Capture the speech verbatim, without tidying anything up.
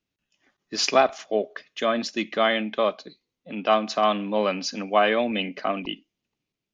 The Slab Fork joins the Guyandotte in downtown Mullens in Wyoming County.